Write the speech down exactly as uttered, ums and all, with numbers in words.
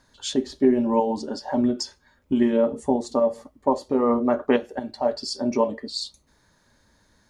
Shakespearean roles as Hamlet, Lear, Falstaff, Prospero, Macbeth, and Titus Andronicus.